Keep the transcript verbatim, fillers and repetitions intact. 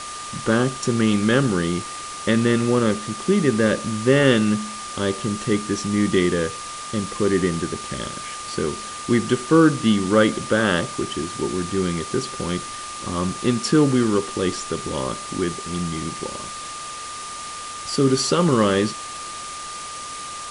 back to main memory, and then when I've completed that, then I can take this new data and put it into the cache. So we've deferred the write back, which is what we're doing at this point, um, until we replace the block with a new block. So to summarize,